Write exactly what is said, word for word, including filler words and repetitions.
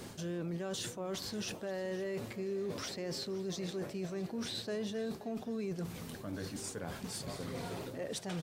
Melhores esforços para que o processo legislativo em curso seja concluído. Quando é que isso será? Estamos